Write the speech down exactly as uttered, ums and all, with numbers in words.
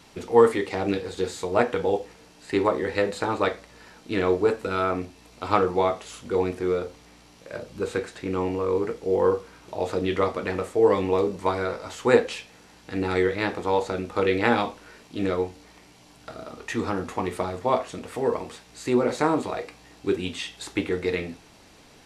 Or if your cabinet is just selectable, see what your head sounds like, you know, with um, one hundred watts going through a, uh, the sixteen ohm load, or all of a sudden you drop it down to four ohm load via a switch, and now your amp is all of a sudden putting out, you know, uh, two hundred twenty-five watts into four ohms. See what it sounds like with each speaker getting